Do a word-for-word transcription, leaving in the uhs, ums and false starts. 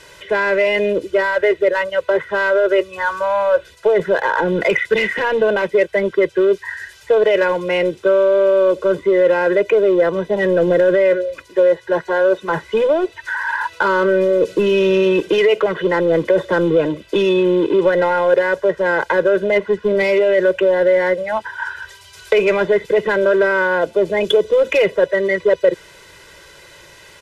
Saben, ya desde el año pasado veníamos pues um, expresando una cierta inquietud sobre el aumento considerable que veíamos en el número de, de desplazados masivos um, y, y de confinamientos también. Y, y bueno, ahora pues a, a dos meses y medio de lo que da de año seguimos expresando la, pues, la inquietud que esta tendencia persiste.